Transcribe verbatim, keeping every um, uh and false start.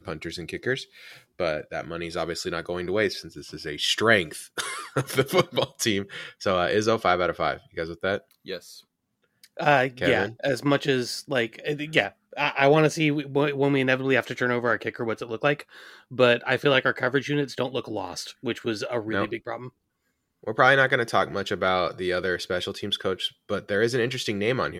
punters and kickers, but that money is obviously not going to waste since this is a strength of the football team. So uh, Izzo, five out of five. You guys with that? Yes. Uh, yeah, as much as like, yeah, I, I want to see when we inevitably have to turn over our kicker, what's it look like? But I feel like our coverage units don't look lost, which was a really nope. big problem. We're probably not going to talk much about the other special teams coach, but there is an interesting name on